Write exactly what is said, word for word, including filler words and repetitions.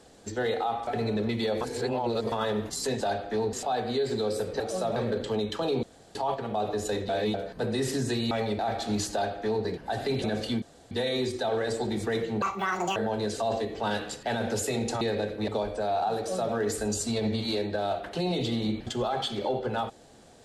It's very happening in Namibia all the time since I built five years ago, September twenty twenty, talking about this idea. But this is the time you actually start building. I think in a few days, Dalres will be breaking down the ammonium sulfate plant. And at the same time yeah, that we got uh, Alex Savaris and C M B and uh, Cleanergy to actually open up